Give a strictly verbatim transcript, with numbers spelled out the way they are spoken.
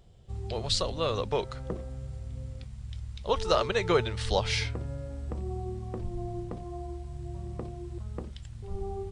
What, what's that up there, that book? I looked at that a minute ago, it didn't flash.